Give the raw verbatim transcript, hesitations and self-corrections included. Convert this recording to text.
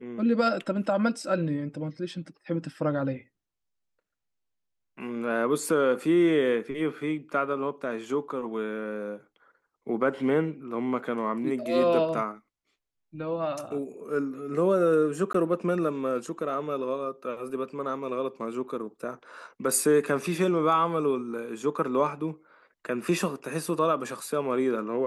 إمم. قُل لي بقى طَب أنت عمّال تسألني، أنت ما قُلتليش أنت بتحب تتفرّج على إيه؟ إمم، بُص في في في بتاع ده اللي هو بتاع الجوكر و وباتمان اللي هم كانوا عاملين الجديد ده آه، بتاع اللي هو و ال اللي هو جوكر وباتمان لمّا جوكر عمل غلط قصدي باتمان عمل غلط مع جوكر وبتاع، بس كان في فيلم بقى عمله ال الجوكر لوحده، كان في شخ تحسّه طالع بشخصية مريضة، اللي هو